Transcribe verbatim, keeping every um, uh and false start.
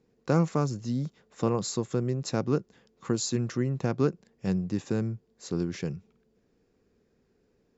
Telfast D Fexofenadine Tablets Cetirizine Tablets and Difflam Solution